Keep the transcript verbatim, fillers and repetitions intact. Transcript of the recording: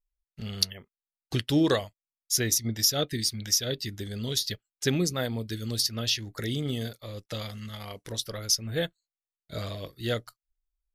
культура, це сімдесяті, вісімдесяті, дев'яності. Це ми знаємо дев'яності наші в Україні та на просторах ес ен ге, як